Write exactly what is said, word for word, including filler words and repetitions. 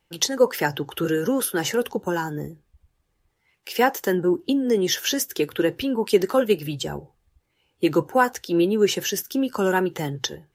magicznego kwiatu, który rósł na środku polany. Kwiat ten był inny niż wszystkie, które Pingu kiedykolwiek widział. Jego płatki mieniły się wszystkimi kolorami tęczy.